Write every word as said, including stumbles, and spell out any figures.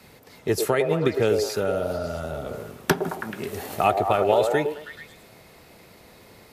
It's frightening because uh, Occupy Wall Street